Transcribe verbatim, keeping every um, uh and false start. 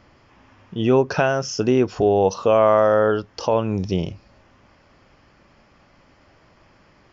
You can sleep here tonight.